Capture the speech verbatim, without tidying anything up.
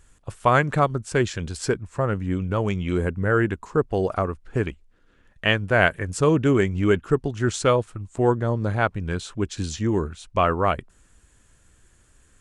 A fine compensation to sit in front of you knowing you had married a cripple out of pity, and that, in so doing, you had crippled yourself and foregone the happiness which is yours by right.